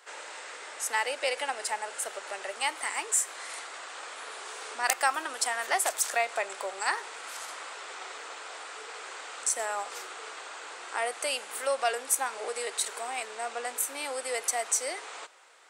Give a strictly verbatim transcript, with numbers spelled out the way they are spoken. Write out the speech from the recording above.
நிறைய பேருக்கு நம்ம சேனலுக்கு சப்போர்ட் பண்ணுறீங்க, தேங்க்ஸ். மறக்காமல் நம்ம சேனலில் சப்ஸ்கிரைப் பண்ணிக்கோங்க. ஸோ அடுத்து இவ்வளோ பலூன்ஸ் நாங்கள் ஊதி வச்சுருக்கோம். எல்லா பலூன்ஸுமே ஊதி வச்சாச்சு.